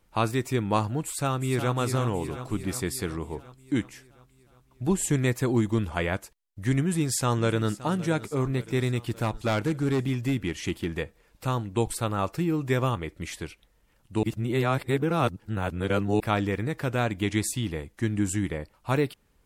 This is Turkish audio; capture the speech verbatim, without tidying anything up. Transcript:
Hazreti Mahmud Sami Ramazanoğlu Kuddisesi Ruhu. üç. Bu sünnete uygun hayat, günümüz insanlarının ancak örneklerini kitaplarda görebildiği bir şekilde tam doksan altı yıl devam etmiştir. Doğitniye Hebra Nadnıral mukallerine kadar gecesiyle, gündüzüyle, hareket